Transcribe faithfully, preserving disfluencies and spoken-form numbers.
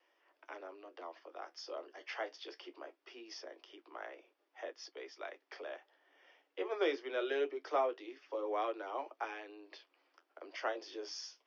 and I'm not down for that. So I, I try to just keep my peace and keep my headspace like clear. Even though it's been a little bit cloudy for a while now, and I'm trying to just